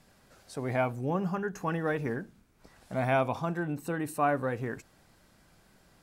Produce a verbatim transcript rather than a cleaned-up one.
So we have one hundred twenty right here, and I have one hundred thirty-five right here.